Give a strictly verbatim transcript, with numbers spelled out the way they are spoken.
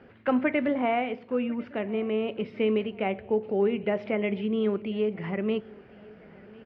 Comfortable है इसको use करने में, इससे मेरी कैट को कोई डस्ट एलर्जी नहीं होती है। घर में